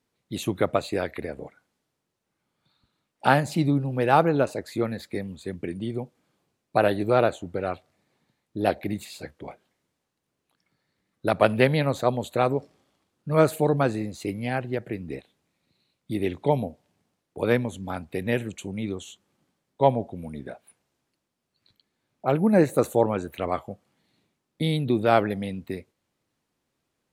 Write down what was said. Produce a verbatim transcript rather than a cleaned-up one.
y su capacidad creadora. Han sido innumerables las acciones que hemos emprendido para ayudar a superar la crisis actual. La pandemia nos ha mostrado nuevas formas de enseñar y aprender, y del cómo podemos mantenernos unidos como comunidad. Algunas de estas formas de trabajo indudablemente